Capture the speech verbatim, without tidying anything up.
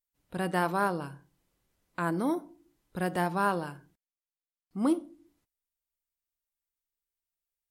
Продавала. Оно продавало. Мы